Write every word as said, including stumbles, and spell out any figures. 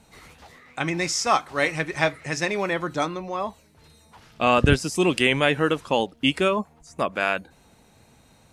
I mean, they suck, right? Have have has anyone ever done them well? Uh, there's this little game I heard of called Eco. It's not bad.